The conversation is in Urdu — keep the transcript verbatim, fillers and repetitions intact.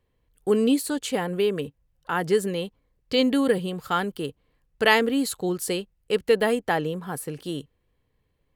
انیس سو چھیانوے میں عاجز نے ٹنڈو رحیم خان کے پرائمری اسکول سے ابتدائی تعلیم حاصل کی۔